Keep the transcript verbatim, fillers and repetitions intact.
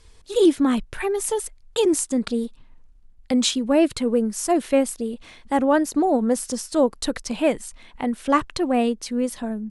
Leave my premises instantly!" And she waved her wings so fiercely that once more Mister Stork took to his and flapped away to his home.